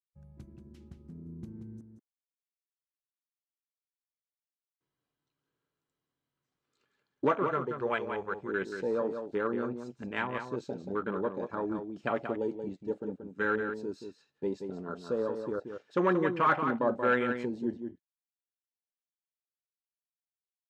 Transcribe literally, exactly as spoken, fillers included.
What we're going to be going over here is sales variance analysis, and we're going to look at how we calculate these different variances based on our sales here. So when you're talking about variances, you're